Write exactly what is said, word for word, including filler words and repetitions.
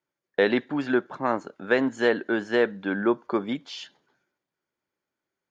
Elle épouse le prince Wenzel Eusèbe de Lobkowicz.